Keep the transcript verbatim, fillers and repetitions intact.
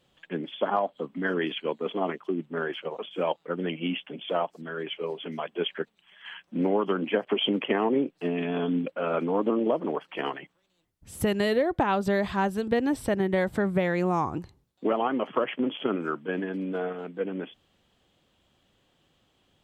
and south of Marysville. It does not include Marysville itself, but everything east and south of Marysville is in my district. Northern Jefferson County and uh, northern Leavenworth County. Senator Bowser hasn't been a senator for very long. Well, I'm a freshman senator. Been in uh, been in this